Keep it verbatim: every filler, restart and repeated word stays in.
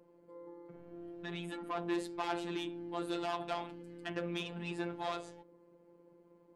The reason for this partially was the lockdown, and the main reason was